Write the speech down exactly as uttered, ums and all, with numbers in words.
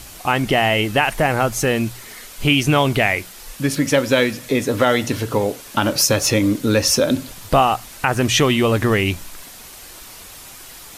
I'm gay. That's Dan Hudson. He's non-gay. This week's episode is a very difficult and upsetting listen. But, as I'm sure you'll agree,